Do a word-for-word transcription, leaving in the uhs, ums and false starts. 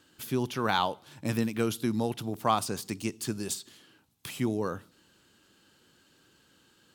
filter out, and then it goes through multiple processes to get to this pure